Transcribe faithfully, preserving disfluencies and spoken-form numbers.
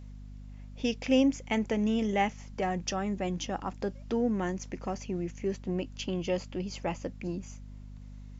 he claims Anthony left their joint venture after two months because he refused to make changes to his recipes